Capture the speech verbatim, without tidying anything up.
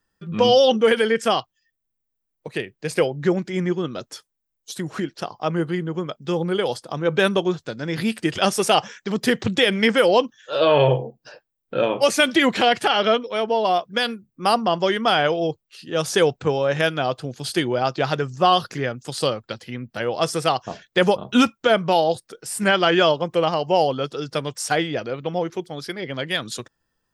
Mm. Barn, då är det lite så här. Okej, okay, det står, gå inte in i rummet. Stor skylt här. Ja, men jag går in i rummet. Dörren är låst. Ja, men jag bänder ut den. Den är riktigt... Alltså så här, det var typ på den nivån. Oh. Oh. Och sen dog karaktären. Och jag bara... Men mamman var ju med och jag såg på henne att hon förstod att jag hade verkligen försökt att hinta. Alltså så här, ja. Det var ja. uppenbart, snälla gör inte det här valet utan att säga det. De har ju fortfarande sin egen agent. Så